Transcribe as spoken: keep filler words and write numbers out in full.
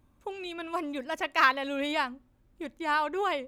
พรุ่งนี้มันวันหยุดราชการแล้วรู้หรือยังหยุดยาวด้วย